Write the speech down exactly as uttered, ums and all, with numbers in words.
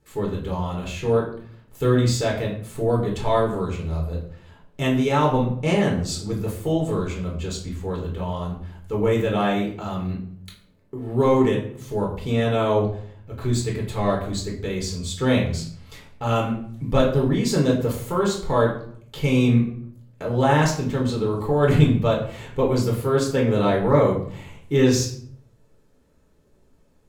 for the Dawn, a short thirty second four guitar version of it. And the album ends with the full version of Just Before the Dawn, the way that I um, wrote it for piano, acoustic guitar, acoustic bass, and strings. Um, but the reason that the first part came last in terms of the recording, but, but was the first thing that I wrote, is